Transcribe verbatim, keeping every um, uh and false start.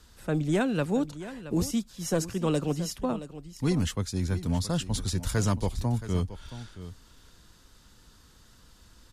familiale, la vôtre, familiale, la aussi vôtre, qui s'inscrit dans la grande histoire. Oui, mais je crois que c'est exactement oui, ça. Je pense que c'est très important que...